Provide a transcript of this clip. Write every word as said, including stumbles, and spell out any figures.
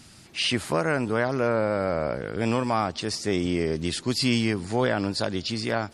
Și fără îndoială, în urma acestei discuții, voi anunța decizia